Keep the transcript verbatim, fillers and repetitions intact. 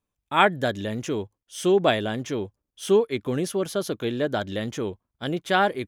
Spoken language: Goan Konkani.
आठ दादल्यांच्यो, स बायलांच्यो, स एकुणीस वर्सां सकयल्या दादल्यांच्यो आनी चार एक